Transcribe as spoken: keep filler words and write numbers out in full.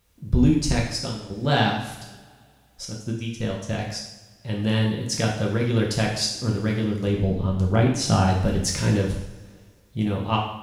blue text on the left, so that's the detailed text, and then it's got the regular text or the regular label on the right side, but it's kind of, you know, op